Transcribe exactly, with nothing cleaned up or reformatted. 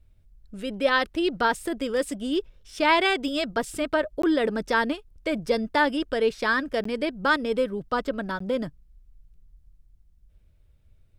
विद्यार्थी बस्स दिवस गी शैह्‌रै दियें बस्सें पर हुल्लड़ मचाने ते जनता गी परेशान करने दे ब्हान्ने दे रूपा च मनांदे न।